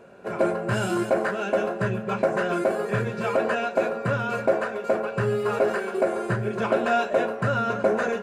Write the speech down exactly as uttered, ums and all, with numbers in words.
ارجع لا